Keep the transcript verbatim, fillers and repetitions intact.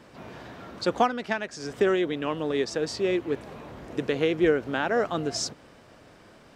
So quantum mechanics is a theory we normally associate with the behavior of matter on the